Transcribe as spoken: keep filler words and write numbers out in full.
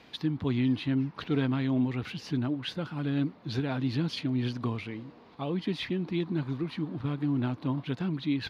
z tym pojęciem, które mają może wszyscy na ustach, ale z realizacją jest gorzej. A Ojciec Święty jednak zwrócił uwagę na to, że tam, gdzie jest